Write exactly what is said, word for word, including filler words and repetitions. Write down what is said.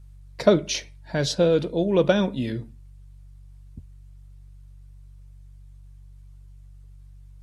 Coach has heard all about you.